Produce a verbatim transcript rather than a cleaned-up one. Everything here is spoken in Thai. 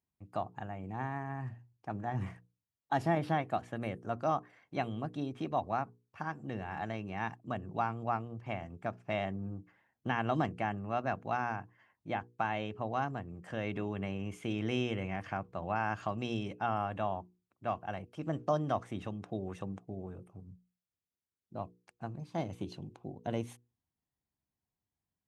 เกาะอะไรนะ จำได้ไหม? อา ใช่ ๆ เกาะเสม็ด แล้วก็อย่างเมื่อกี้ที่บอกว่าภาคเหนือ อะไรอย่างเงี้ย เหมือนวาง วางแผนกับแฟนนานแล้วเหมือนกันว่า แบบว่าอยากไป เพราะว่าเหมือนเคยดูในซีรีส์ อะไรเงี้ยครับ แบบว่าเขามี เอ่อ ดอก ดอกอะไรที่มันต้นดอกสีชมพู ๆ อยู่ตรง ดอก อา ไม่ใช่อะสีชมพู อะไร ส